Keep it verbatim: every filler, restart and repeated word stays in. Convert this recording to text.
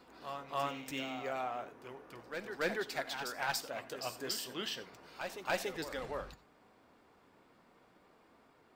on the, uh, the, the render, render texture aspect of this solution, I think, I think this is going to work.